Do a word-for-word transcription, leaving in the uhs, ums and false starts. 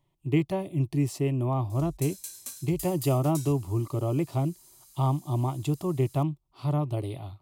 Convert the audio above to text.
Data entry ᱥᱮ ᱱᱚᱣᱟ ᱦᱚᱨᱟᱛᱮ data ᱡᱟᱣᱨᱟ ᱫᱚ ᱵᱷᱩᱞ ᱠᱚᱨᱟᱣ ᱞᱮᱠᱷᱟᱱ ᱟᱢ ᱟᱢᱟᱜ ᱡᱚᱛᱚ ᱰᱮᱴᱟᱢ ᱦᱟᱨᱟᱣ ᱫᱟᱲᱮᱭᱟᱜᱼᱟ ᱾